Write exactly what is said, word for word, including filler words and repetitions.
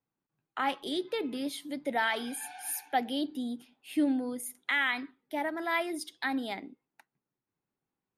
I ate the dish with rice, spaghetti, hummus, and caramelized onion.